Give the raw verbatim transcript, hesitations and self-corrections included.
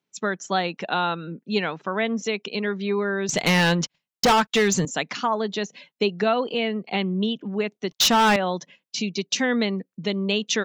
experts like, um, you know, forensic interviewers and doctors and psychologists. They go in and meet with the child to determine the nature